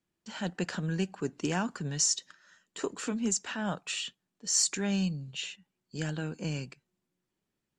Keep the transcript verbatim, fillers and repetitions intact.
had become liquid, the alchemist took from his pouch the strange yellow egg.